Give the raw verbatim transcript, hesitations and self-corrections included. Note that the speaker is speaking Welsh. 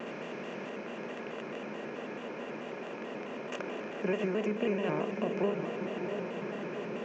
Rydw i wedi blino o bwrdd.